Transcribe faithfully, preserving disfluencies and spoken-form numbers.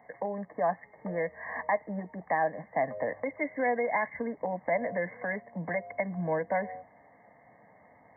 own kiosk here at U P Town Center. This is where they actually opened their first brick and mortar